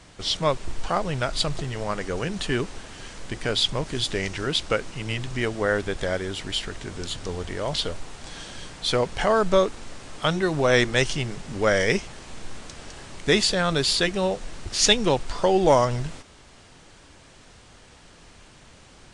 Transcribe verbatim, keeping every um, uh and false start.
Smoke, probably not something you want to go into because smoke is dangerous, but you need to be aware that that is restricted visibility also. So powerboat underway, making way. They sound a single, single prolonged